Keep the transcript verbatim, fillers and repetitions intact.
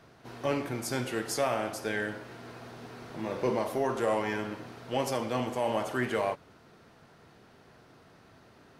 unconcentric sides there. I'm going to put my four jaw in once I'm done with all my three jaw.